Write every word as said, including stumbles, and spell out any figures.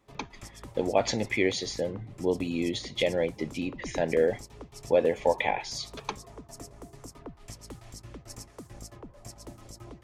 The Watson computer system will be used to generate the Deep Thunder weather forecasts.